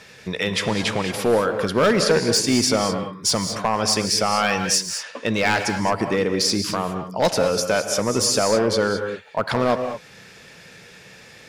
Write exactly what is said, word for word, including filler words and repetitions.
in, in twenty twenty-four? Because we're already starting to see some some promising signs in the active market data we see from Altos that some of the sellers are are coming up